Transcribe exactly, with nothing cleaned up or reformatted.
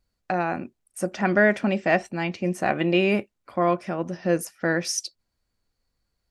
um, September twenty-fifth, nineteen seventy, Corll killed his first